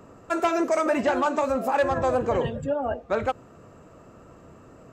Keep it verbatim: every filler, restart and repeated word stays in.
One thousand करो मेरी जान, वन थाउजेंड सारे वन थाउजेंड करो। वेलकम।